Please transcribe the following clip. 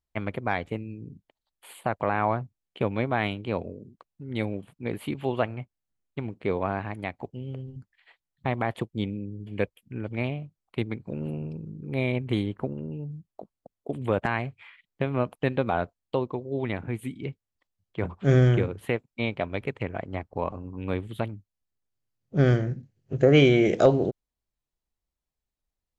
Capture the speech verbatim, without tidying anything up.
Em mấy cái bài trên SoundCloud á, kiểu mấy bài kiểu nhiều nghệ sĩ vô danh ấy, nhưng mà kiểu à, nhạc cũng hai ba chục nghìn lượt lượt nghe, thì mình cũng nghe thì cũng cũng, cũng vừa tai ấy. Thế mà tên tôi bảo là tôi có gu nhạc hơi dị ấy, kiểu Ừ, kiểu xem nghe cả mấy cái thể loại nhạc của người vô danh. ừ. Thế thì ông